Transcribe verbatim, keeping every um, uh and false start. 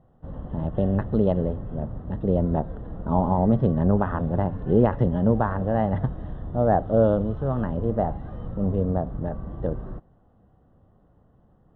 หายเป็นนักเรียนเลยแบบนักเรียนแบบเอาเอาไม่ถึงอนุบาลก็ได้หรืออยากถึงอนุบาลก็ได้นะก็แบบเออมีช่วงไหนที่แบบคุณพิมพ์แบบแบบจด